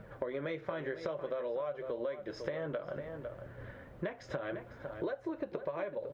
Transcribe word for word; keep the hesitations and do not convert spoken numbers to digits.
or you may find yourself without a logical leg to stand on. Next time, let's look at the Bible.